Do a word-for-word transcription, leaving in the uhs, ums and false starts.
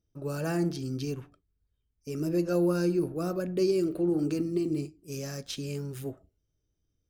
gwa langi njeru. Emabega waayo waabaddeyo enkulungo ennene eya kyenvu.